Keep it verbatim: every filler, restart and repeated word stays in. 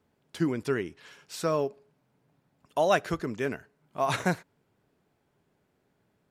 two and three. So all I cook them dinner. Uh,